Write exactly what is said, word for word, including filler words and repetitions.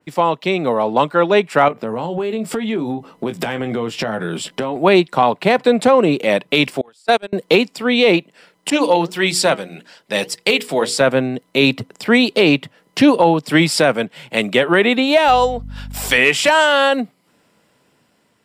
Fall king or a lunker lake trout, they're all waiting for you with Diamond Ghost Charters. Don't wait. Call Captain Tony at eight four seven, eight three eight, two zero three seven. That's eight four seven, eight three eight, two zero three seven. And get ready to yell, fish on!